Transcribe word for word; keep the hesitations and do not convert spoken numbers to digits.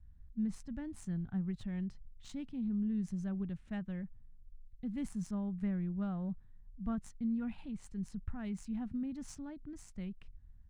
"Mister Benson," I returned, shaking him loose as I would a feather, "this is all very well, but in your haste and surprise you have made a slight mistake.